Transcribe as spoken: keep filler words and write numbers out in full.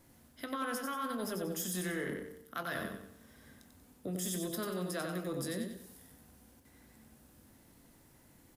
해마를 사랑하는 것을 멈추지를 않아요. 멈추지 못하는 건지 않는 건지.